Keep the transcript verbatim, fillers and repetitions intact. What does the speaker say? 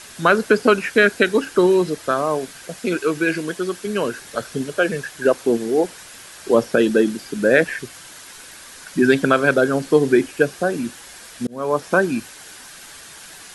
Mas o pessoal diz que é, que é gostoso e tal. Assim, eu vejo muitas opiniões. Assim, muita gente que já provou o açaí daí do Sudeste dizem que na verdade é um sorvete de açaí. Não é o açaí.